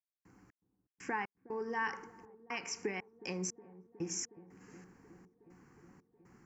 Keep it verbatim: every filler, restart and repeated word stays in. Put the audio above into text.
Frisolac Thai Express and Sandisk